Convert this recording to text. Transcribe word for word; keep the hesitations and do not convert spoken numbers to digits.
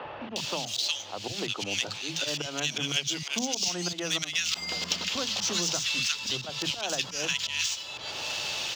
pourcent. Ah bon, mais comment t'as fait? Eh ben, ben, je me tourne dans les magasins. Choisissez vos articles. Ne passez pas à la caisse.